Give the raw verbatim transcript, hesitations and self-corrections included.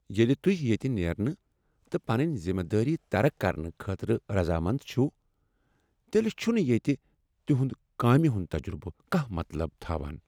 ییٚلہ تہۍ ییٚتہ نیرنہٕ تہٕ پنٕنۍ ذمہٕ وٲری ترک کرنہٕ خٲطرٕ رضامند چھوٕ، تیٚلہ چھنہٕ ییٚتہ تہنٛد کامہ ہنٛد تجربہٕ کانٛہہ مطلب تھاوان۔